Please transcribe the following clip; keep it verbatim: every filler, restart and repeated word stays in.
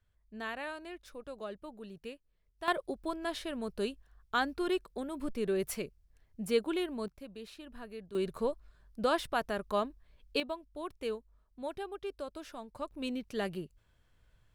নারায়ণের ছোট গল্পগুলিতে তাঁর উপন্যাসের মতোই আন্তরিক অনুভূতি রয়েছে, যেগুলির মধ্যে বেশিরভাগের দৈর্ঘ্য দশ পাতার কম এবং পড়তেও মোটামুটি তত সংখ্যক মিনিট লাগে।